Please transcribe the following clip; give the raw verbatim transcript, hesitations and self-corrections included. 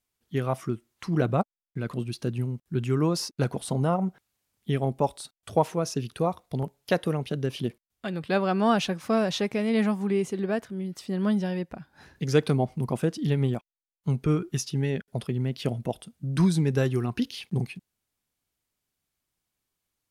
Il rafle tout là-bas, la course du Stadion, le Diolos, la course en armes. Il remporte trois fois ses victoires pendant quatre Olympiades d'affilée. Ouais, donc là, vraiment, à chaque fois, à chaque année, les gens voulaient essayer de le battre, mais finalement, ils n'y arrivaient pas. Exactement. Donc en fait, il est meilleur. On peut estimer, entre guillemets, qu'il remporte douze médailles olympiques. Donc